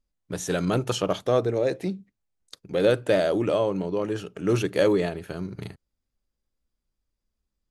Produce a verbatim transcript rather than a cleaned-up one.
بس لما انت شرحتها دلوقتي بدأت اقول اه الموضوع ليج- لوجيك قوي يعني، فاهم يعني.